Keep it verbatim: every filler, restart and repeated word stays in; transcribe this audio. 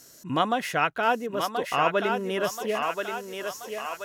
मम शाकादिवस्तु आवलिं निरस्य